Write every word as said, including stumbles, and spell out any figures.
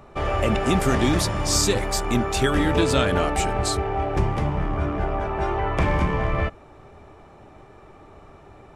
and introduce six interior design options.